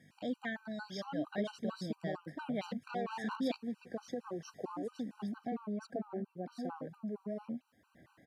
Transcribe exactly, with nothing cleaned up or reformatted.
非常拥有二十年的个人经验。